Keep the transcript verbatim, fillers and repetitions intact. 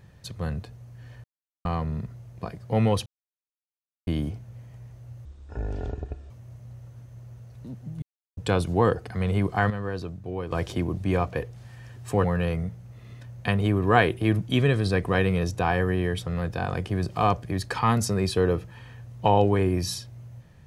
participant, um, like almost he does work. I mean, he. I remember as a boy, like he would be up at four in the morning, and he would write. He would, even if it was like writing in his diary or something like that. Like he was up. He was constantly sort of always